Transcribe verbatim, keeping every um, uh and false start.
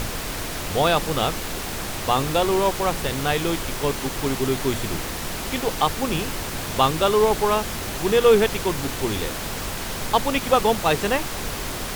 মই আপোনাক বাংগালোৰৰ পৰা চেন্নাইলৈ টিকট বুক কৰিবলৈ কৈছিলোঁ কিন্তু আপুনি বাংগালোৰৰ পৰা পুনেলৈহে টিকট বুক কৰিলে। আপুনি কিবা গম পাইছেনে?